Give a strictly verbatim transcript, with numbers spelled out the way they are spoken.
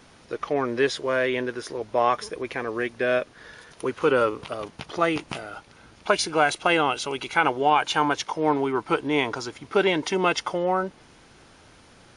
the corn this way into this little box that we kind of rigged up. We put a, a plate, a plexiglass plate on it so we could kind of watch how much corn we were putting in, because if you put in too much corn,